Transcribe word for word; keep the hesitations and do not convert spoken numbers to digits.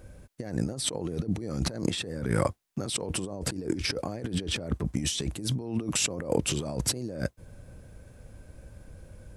Yani nasıl oluyor da bu yöntem işe yarıyor? Nasıl otuz altı ile üçü ayrıca çarpıp yüz sekiz bulduk, sonra otuz altı ile